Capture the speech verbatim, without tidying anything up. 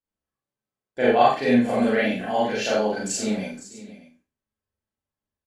They walked in from the rain, all disheveled and steaming.